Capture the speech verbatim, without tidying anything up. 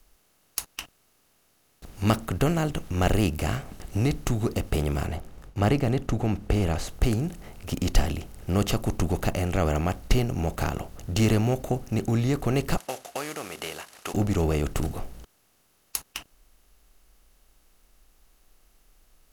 Macdonald Mariga ne tugo e piny mane? Mariga ne tugo mpira Spain gi Italy. Nochako tugo ka en rawera matin mokalo. Diere moko ne olieko ni ka ok oyudo midila to obiro weyo tugo.